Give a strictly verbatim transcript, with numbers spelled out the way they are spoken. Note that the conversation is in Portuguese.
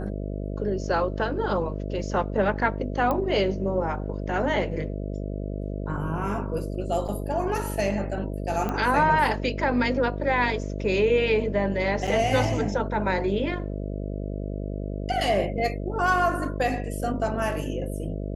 Cruz Alta não, eu fiquei só pela capital mesmo, lá, Porto Alegre. Ah, pois Cruz Alta fica lá na Serra, tam- fica lá na Serra. Ah, fica mais lá pra esquerda, né? Assim, é próximo de É, Santa Maria. é, é quase perto de Santa Maria, assim.